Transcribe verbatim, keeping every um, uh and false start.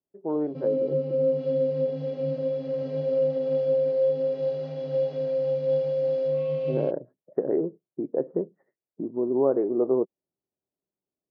কোনোদিন খাইনি। হ্যাঁ, যাই হোক ঠিক আছে। কি বলবো আর, এগুলো তো